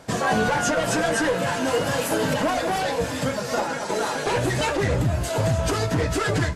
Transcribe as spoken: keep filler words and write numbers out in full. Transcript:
That's it, that's it, that's it. Right, right. Back it, back it. Drink it, drink it.